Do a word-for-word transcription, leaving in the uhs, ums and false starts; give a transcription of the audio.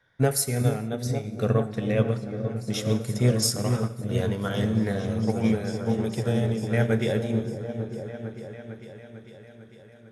نفسي أنا عن نفسي جربت اللعبة مش من كتير الصراحة، يعني مع إن رغم رغم كده يعني اللعبة دي قديمة.